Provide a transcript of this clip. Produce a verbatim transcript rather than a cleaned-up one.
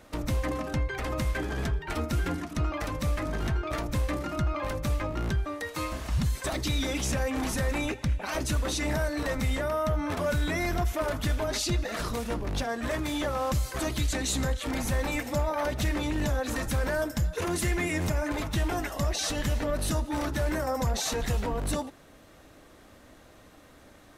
تکی یک زنگ میزنی هر جا باشی حل میام، قله قفم که باشی به خدا با کله میام. تو که چشمک میزنی وای که میلرزه تنم، روزی میفهمی که من عاشق با تو بودنم، عاشق با تو